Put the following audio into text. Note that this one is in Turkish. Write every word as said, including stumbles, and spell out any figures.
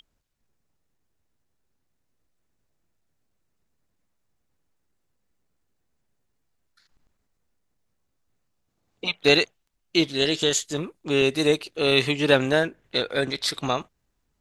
İpleri ipleri kestim. Ee, direkt e, hücremden e, önce çıkmam.